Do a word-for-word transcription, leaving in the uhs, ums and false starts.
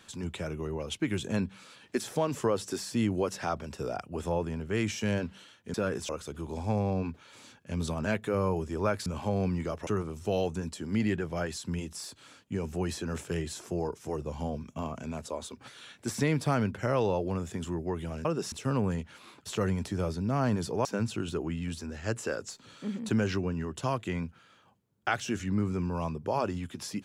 It's a new category of wireless speakers. And it's fun for us to see what's happened to that with all the innovation. It's, uh, it's products like Google Home, Amazon Echo, with the Alexa in the home. You got sort of evolved into media device meets, you know, voice interface for, for the home. Uh, and that's awesome. At the same time, in parallel, one of the things we were working on, a lot of this internally, starting in two thousand nine, is a lot of sensors that we used in the headsets mm-hmm. to measure when you were talking. Actually, if you move them around the body, you could see